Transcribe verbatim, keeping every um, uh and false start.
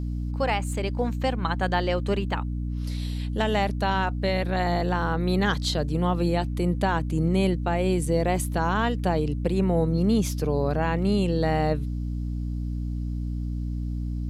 ancora essere confermata dalle autorità. L'allerta per la minaccia di nuovi attentati nel paese resta alta. Il primo ministro Ranil